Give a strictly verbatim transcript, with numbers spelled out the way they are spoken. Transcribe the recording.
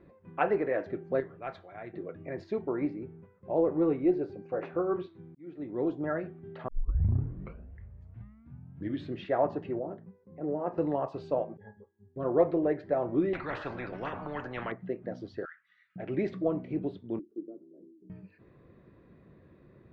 I think it adds good flavor. That's why I do it. And it's super easy. All it really is is some fresh herbs, usually rosemary, thyme, maybe some shallots if you want, and lots and lots of salt and pepper. You want to rub the legs down really aggressively, a lot more than you might think necessary. At least one tablespoon per dozen.